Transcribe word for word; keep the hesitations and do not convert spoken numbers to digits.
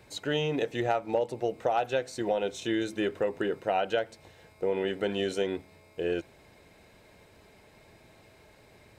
screen. If you have multiple projects, you want to choose the appropriate project. The one we've been using is